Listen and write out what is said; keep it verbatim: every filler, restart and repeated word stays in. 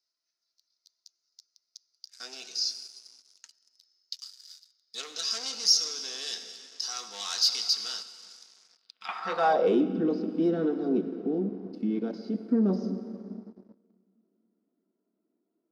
항해 개수. 여러분들 항해 개수는 다 뭐 아시겠지만 앞에가 A 플러스 B라는 항이 있고 뒤에가 C 플러스